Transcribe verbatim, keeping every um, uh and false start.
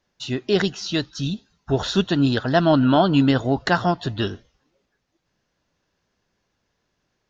Monsieur Éric Ciotti, pour soutenir l'amendement numéro quarante-deux.